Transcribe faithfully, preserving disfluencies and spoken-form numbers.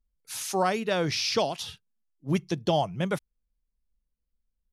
Fredo shot with the Don. Remember